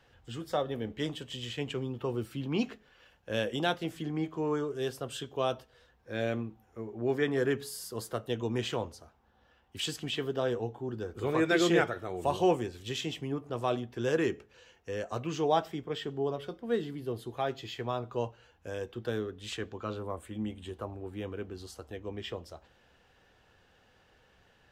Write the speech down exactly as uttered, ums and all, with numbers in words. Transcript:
wrzuca, nie wiem, pięcio czy dziesięciominutowy filmik i na tym filmiku jest na przykład um, łowienie ryb z ostatniego miesiąca. I wszystkim się wydaje, o kurde, to jednego dnia tak nałowił. Fachowiec w dziesięć minut nawalił tyle ryb. A dużo łatwiej proszę było na przykład powiedzieć widzom, słuchajcie, siemanko, tutaj dzisiaj pokażę wam filmik, gdzie tam łowiłem ryby z ostatniego miesiąca.